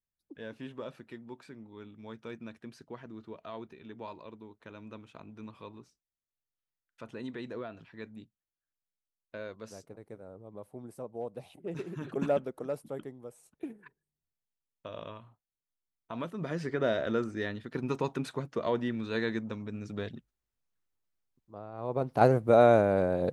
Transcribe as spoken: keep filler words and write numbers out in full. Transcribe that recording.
يعني مفيش بقى في الكيك بوكسنج والمواي تاي انك تمسك واحد وتوقعه وتقلبه على الارض والكلام ده مش عندنا خالص. فتلاقيني بعيد قوي عن الحاجات دي. آه ده بس. كده كده م- مفهوم لسبب واضح. كلها كلها سترايكنج بس. آه عامة بحس كده ألذ، يعني فكرة إن أنت تقعد تمسك واحد توقعه دي مزعجة جدا بالنسبة لي. ما هو بقى انت عارف بقى،